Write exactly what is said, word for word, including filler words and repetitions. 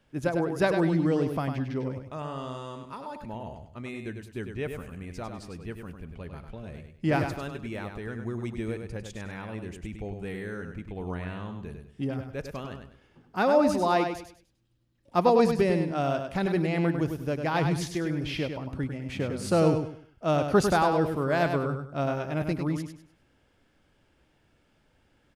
Is that, is that where is that, that where you really find your joy? Um, I like them all. I mean, they're they're different. I mean, it's obviously different than play-by-play. Yeah, it's fun to be out there, and where we do it in Touchdown Alley, there's people there and people around, and yeah, that's fun. I've always liked. I've always been uh, kind of enamored with the guy who's steering the ship on pregame shows. So uh, Chris Fowler forever, uh, and I think Reese.